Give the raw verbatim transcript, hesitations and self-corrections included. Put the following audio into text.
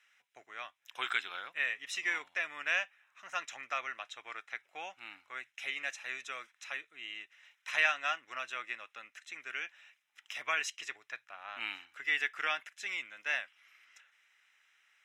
보고요. 거기까지 가요? 네, 입시 교육 어. 때문에 항상 정답을 맞춰 버릇했고 음. 거기 개인의 자유적 자유 이 다양한 문화적인 어떤 특징들을 개발시키지 못했다. 음. 그게 이제 그러한 특징이 있는데